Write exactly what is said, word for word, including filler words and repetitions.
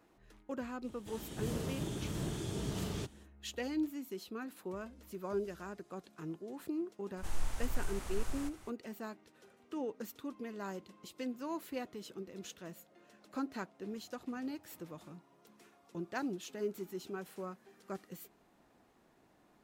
oder haben bewusst ein Gebet gesprochen. Stellen Sie sich mal vor, Sie wollen gerade Gott anrufen oder besser anbeten und er sagt, du, es tut mir leid, ich bin so fertig und im Stress, kontakte mich doch mal nächste Woche. Und dann stellen Sie sich mal vor, Gott ist